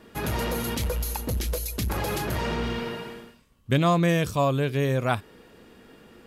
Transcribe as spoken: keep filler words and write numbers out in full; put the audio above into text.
به نام خالق ره